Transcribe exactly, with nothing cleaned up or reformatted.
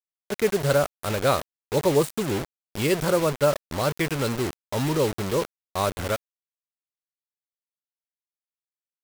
Market ధర అనగా ఒక వస్తువు ఏ ధర వద్ద మార్కెటు నందు అమ్ముడు అవుతుందో ఆ ధర.